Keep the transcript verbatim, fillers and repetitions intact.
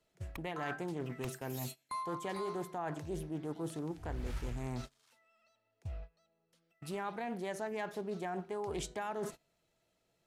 Bell icon जरूर press कर लें। तो चलिए दोस्तों आज की इस वीडियो को शुरू कर लेते हैं। जी हाँ फ्रेंड, जैसा कि आप सभी जानते हो स्टार